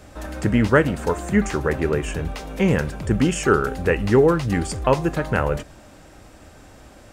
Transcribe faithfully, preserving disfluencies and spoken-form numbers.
to be ready for future regulation, and to be sure that your use of the technology